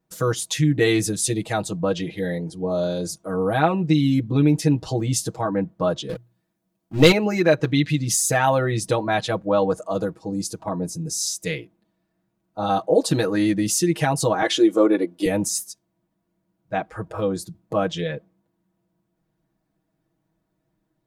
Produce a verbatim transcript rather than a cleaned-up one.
first two days of city council budget hearings was around the Bloomington Police Department budget. Namely, that the B P D salaries don't match up well with other police departments in the state. Uh, ultimately, the city council actually voted against that proposed budget.